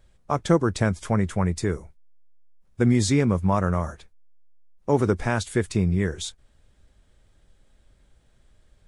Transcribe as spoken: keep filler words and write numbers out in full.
October tenth, twenty twenty-two. The Museum of Modern Art. Over the past fifteen years,